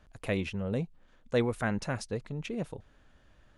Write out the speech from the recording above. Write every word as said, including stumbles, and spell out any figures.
Occasionally, they were fantastic and cheerful.